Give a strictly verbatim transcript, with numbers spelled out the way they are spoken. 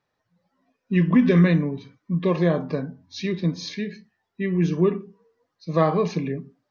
Yewwi-d amaynut, ddurt iɛeddan, s yiwet n tesfift i uzwel "Tbeɛdeḍ fell-i".